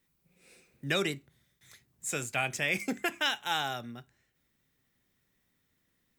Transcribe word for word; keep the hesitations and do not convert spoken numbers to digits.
Noted, says Dante. um,